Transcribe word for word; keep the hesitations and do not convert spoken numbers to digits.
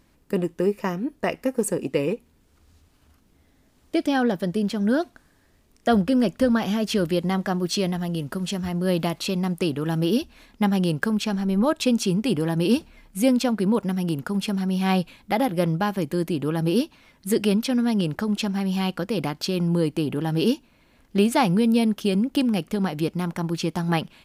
cần được tới khám tại các cơ sở y tế. Tiếp theo là phần tin trong nước. Tổng kim ngạch thương mại hai chiều Việt Nam Campuchia năm hai nghìn không trăm hai mươi đạt trên năm tỷ đô la Mỹ, năm hai nghìn không trăm hai mươi mốt trên chín tỷ đô la Mỹ. Riêng trong quý một năm hai nghìn không trăm hai mươi hai đã đạt gần ba phẩy bốn tỷ đô la Mỹ. Dự kiến trong năm hai nghìn không trăm hai mươi hai có thể đạt trên mười tỷ đô la Mỹ. Lý giải nguyên nhân khiến kim ngạch thương mại Việt Nam Campuchia tăng mạnh